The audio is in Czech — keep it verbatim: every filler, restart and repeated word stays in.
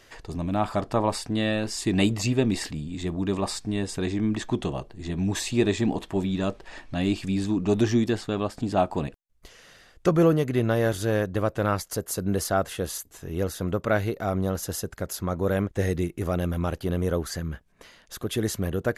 To znamená, charta vlastně si nejdříve myslí, že bude vlastně s režimem diskutovat, že musí režim odpovídat na jejich výzvu dodržujte své vlastní zákony. To bylo někdy na jaře devatenáct set sedmdesát šest. Jel jsem do Prahy a měl se setkat s magorem, tehdy Ivanem Martinem Jirousem. Skočili jsme do taxi